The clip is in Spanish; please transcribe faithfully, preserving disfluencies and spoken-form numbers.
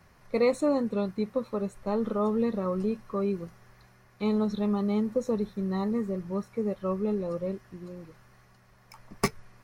Crece dentro del tipo forestal roble-raulí-coigüe, en los remanentes originales del bosque de roble-laurel-lingue.